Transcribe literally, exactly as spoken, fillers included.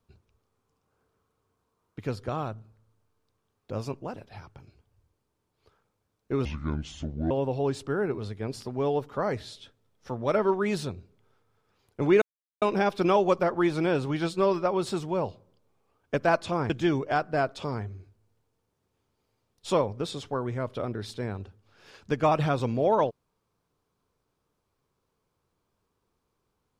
Because God doesn't let it happen. It was against the will of the Holy Spirit. It was against the will of Christ for whatever reason. And we don't have to know what that reason is. We just know that that was his will at that time, to do at that time. So this is where we have to understand that God has a moral